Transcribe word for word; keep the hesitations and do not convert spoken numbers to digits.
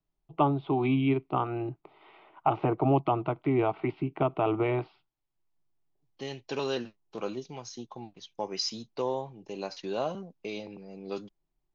tan subir, tan hacer como tanta actividad física, tal vez. Dentro del naturalismo así como que suavecito de la ciudad, en, en los